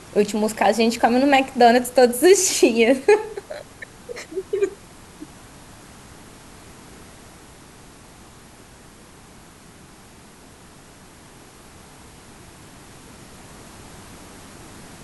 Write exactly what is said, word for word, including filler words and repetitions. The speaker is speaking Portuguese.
Últimos casos, a gente come no McDonald's todos os dias.